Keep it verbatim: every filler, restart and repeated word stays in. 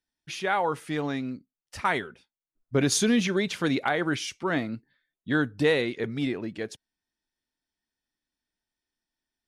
shower feeling tired. But as soon as you reach for the Irish Spring, your day immediately gets